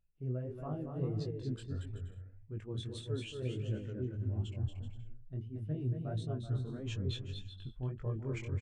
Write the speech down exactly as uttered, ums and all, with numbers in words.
He lay five days at Tewkesbury, which was his first stage after leaving Gloucester, and he feigned by some preparations to point toward Worcester,